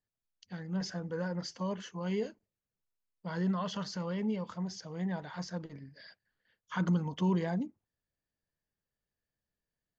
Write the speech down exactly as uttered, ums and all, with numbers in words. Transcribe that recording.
يعني مثلا بدأنا ستار شوية، بعدين عشر ثواني أو خمس ثواني على حسب ال- حجم الموتور يعني.